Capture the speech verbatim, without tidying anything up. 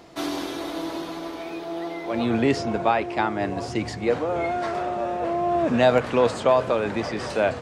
When you listen, the bike come in six gear, never close throttle. This is uh,